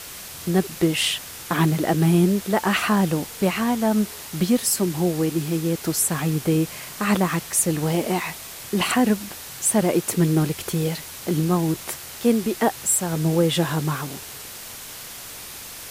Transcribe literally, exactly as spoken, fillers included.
نبش عن الأمان لقى حاله بعالم بيرسم هو نهاياته السعيدة على عكس الواقع. الحرب سرقت منه الكتير، الموت كان بأقسى مواجهة معه.